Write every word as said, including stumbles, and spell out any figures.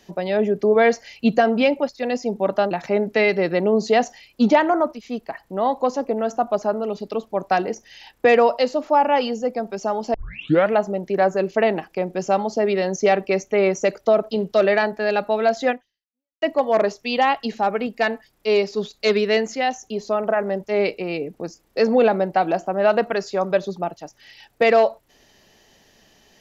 compañeros youtubers, y también cuestiones importantes, la gente de denuncias, y ya no notifica, ¿no? Cosa que no está pasando en los otros portales, pero eso fue a raíz de que empezamos a ver las mentiras del Frena, que empezamos a evidenciar que este sector intolerante de la población como respira y fabrican eh, sus evidencias, y son realmente, eh, pues es muy lamentable, hasta me da depresión ver sus marchas, pero